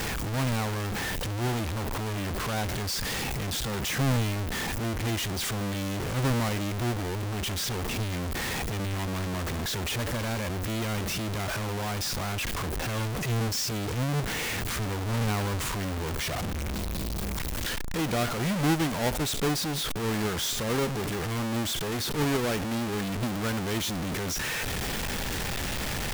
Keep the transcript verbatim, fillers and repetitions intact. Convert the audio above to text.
one hour to really help grow your practice and start training new patients from the ever mighty Google, which is still king in the online marketing. So check that out at bit.ly slash propelmcm for the one-hour free workshop. Hey Doc, are you moving office spaces, or you're a startup with your own new space, or you're like me where you need renovation because